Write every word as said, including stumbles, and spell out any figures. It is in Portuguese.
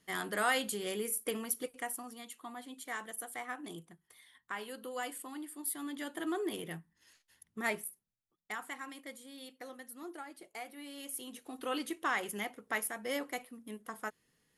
é Android, eles têm uma explicaçãozinha de como a gente abre essa ferramenta. Aí o do iPhone funciona de outra maneira. Mas é uma ferramenta de, pelo menos no Android, é de, assim, de controle de pais, né? Para o pai saber o que é que o menino está fazendo.